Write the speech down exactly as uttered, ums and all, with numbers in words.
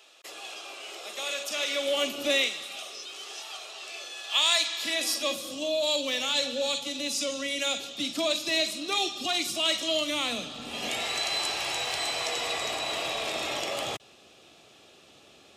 I gotta tell you one thing. I kiss the floor when I walk in this arena because there's no place like Long Island.